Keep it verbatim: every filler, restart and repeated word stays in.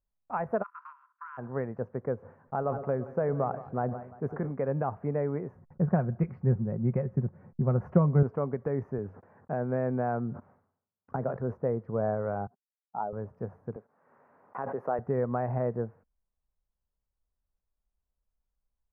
I said brand really just because I love clothes so much, and I just couldn't get enough. You know, it's it's kind of addiction, isn't it? And you get sort of you want a stronger and stronger doses, and then um, I got to a stage where uh, I was just sort of had this idea in my head of